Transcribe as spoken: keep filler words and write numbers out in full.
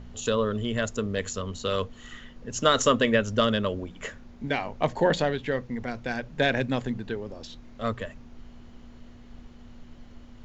chiller, and he has to mix them. So it's not something that's done in a week. No, of course I was joking about that. That had nothing to do with us. Okay.